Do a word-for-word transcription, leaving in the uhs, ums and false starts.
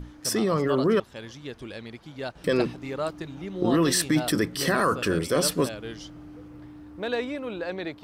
see on your reel can really speak to the characters. That's what